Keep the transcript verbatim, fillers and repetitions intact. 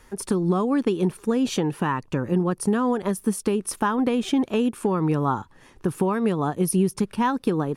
to lower the inflation factor in what's known as the state's Foundation Aid Formula. The formula is used to calculate